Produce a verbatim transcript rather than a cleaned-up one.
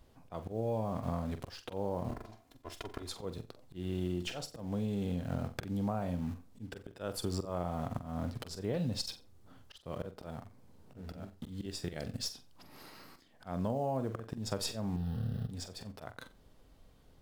того, либо что, либо что происходит. И часто мы принимаем интерпретацию за, типа, за реальность, что это, это и есть реальность. Но либо это не совсем, не совсем так.